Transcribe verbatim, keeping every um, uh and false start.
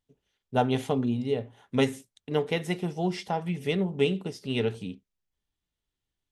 da minha família, mas não quer dizer que eu vou estar vivendo bem com esse dinheiro aqui.